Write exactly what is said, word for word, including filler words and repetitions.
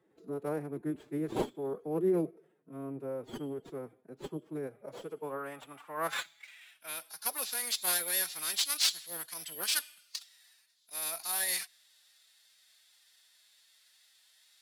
that I have a good face for audio, and uh, so it's a, it's hopefully a, a suitable arrangement for us. Uh, a couple of things by way of announcements before we come to worship. Uh, I